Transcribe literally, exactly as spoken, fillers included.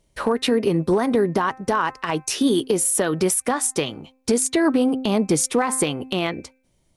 Tortured in Blender dot dot it is so disgusting, disturbing and distressing and